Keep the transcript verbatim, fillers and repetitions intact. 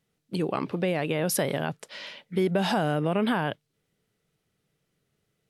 Johan på B A G och säger att vi behöver den här